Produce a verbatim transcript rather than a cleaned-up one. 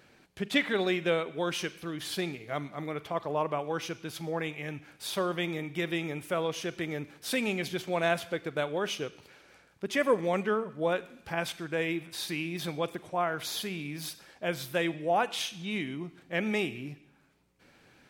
particularly the worship through singing. I'm, I'm going to talk a lot about worship this morning in serving and giving and fellowshipping, and singing is just one aspect of that worship. But you ever wonder what Pastor Dave sees and what the choir sees as they watch you and me